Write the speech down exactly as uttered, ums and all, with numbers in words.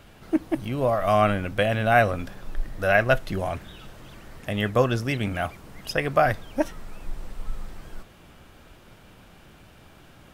You are on an abandoned island that I left you on. And your boat is leaving now. Say goodbye. What?